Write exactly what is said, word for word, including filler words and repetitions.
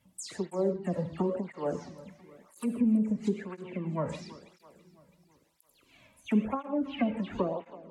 to words that are spoken to us, we can make a situation worse. In Proverbs chapter twelve,